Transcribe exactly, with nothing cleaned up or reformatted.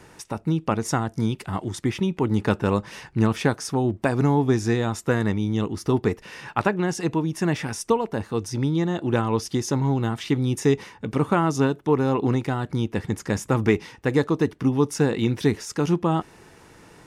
Statný padesátník a úspěšný podnikatel měl však svou pevnou vizi a z té nemínil ustoupit. A tak dnes i po více než sto letech od zmíněné události se mohou návštěvníci procházet podél unikátní technické stavby, tak jako teď průvodce Jindřich Skařupa.